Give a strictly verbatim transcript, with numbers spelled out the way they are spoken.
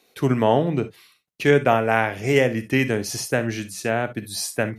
tout le monde que dans la réalité d'un système judiciaire et du système